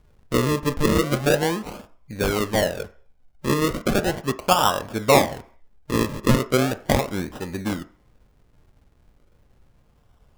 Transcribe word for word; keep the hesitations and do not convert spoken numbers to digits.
When you prepare the heavens, they are there. When you establish the clouds above, it is open heavens in the deep.